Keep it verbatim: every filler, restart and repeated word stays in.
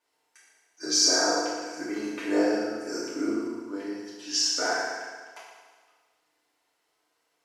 The sound of the meat cloud filled the room with despair.